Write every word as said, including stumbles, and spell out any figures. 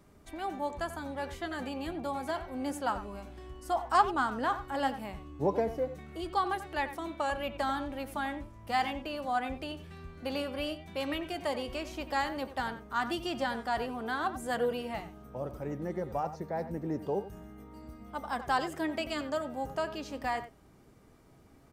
में उपभोक्ता संरक्षण अधिनियम दो हज़ार उन्नीस लागू है। सो अब मामला अलग है। वो कैसे? ई कॉमर्स प्लेटफॉर्म पर return, refund, guarantee, warranty, delivery, payment के तरीके, शिकायत निपटान आदि की जानकारी होना अब जरूरी है। और खरीदने के बाद शिकायत निकली तो अब अड़तालीस घंटे के अंदर उपभोक्ता की शिकायत